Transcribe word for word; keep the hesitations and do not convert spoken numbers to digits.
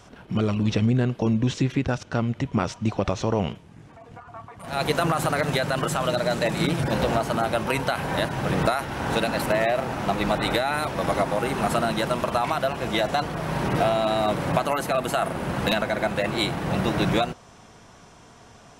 melalui jaminan kondusivitas Kamtibmas di Kota Sorong. Nah, kita melaksanakan kegiatan bersama dengan rekan T N I untuk melaksanakan perintah, ya, perintah Sudan S T R enam lima tiga Bapak Kapolri melaksanakan kegiatan pertama adalah kegiatan uh, patroli skala besar dengan rekan-rekan T N I untuk tujuan